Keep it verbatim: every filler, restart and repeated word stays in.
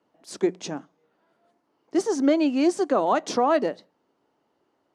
scripture. This is many years ago. I tried it.